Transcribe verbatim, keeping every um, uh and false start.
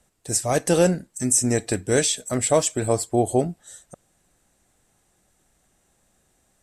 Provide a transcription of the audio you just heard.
Des Weiteren inszenierte Bösch am Schauspielhaus Bochum